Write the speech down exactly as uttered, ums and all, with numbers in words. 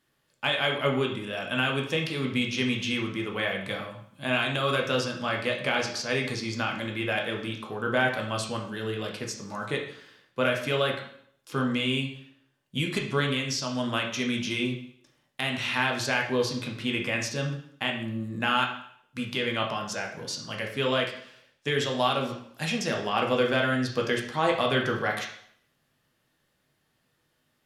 I, I, I would do that. And I would think it would be Jimmy G would be the way I'd go. And I know that doesn't like get guys excited because he's not going to be that elite quarterback unless one really like hits the market. But I feel like for me, you could bring in someone like Jimmy G and have Zach Wilson compete against him and not be giving up on Zach Wilson. Like I feel like there's a lot of, I shouldn't say a lot of other veterans, but there's probably other direct